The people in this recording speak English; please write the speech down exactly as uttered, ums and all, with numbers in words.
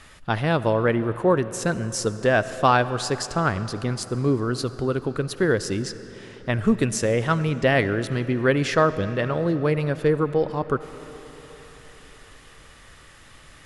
I have already recorded sentence of death five or six times against the movers of political conspiracies, and who can say how many daggers may be ready sharpened and only waiting a favorable opportunity?